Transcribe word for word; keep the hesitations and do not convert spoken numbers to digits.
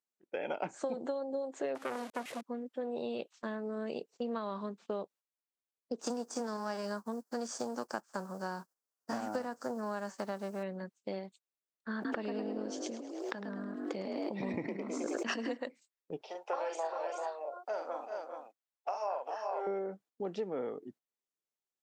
みたいな。そう、どんどん強くなったか、本当に、あの、今は本当、一日の終わりが本当にしんどかったのが、だいぶ楽に終わらせられるようになって、あ、やっぱり運動してよかったなって思ってます。筋トレの話。うんうんうんうん。ああ、僕もジム行っ